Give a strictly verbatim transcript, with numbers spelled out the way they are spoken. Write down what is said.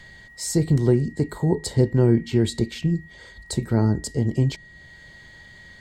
Secondly, the court had no jurisdiction to grant an injunction.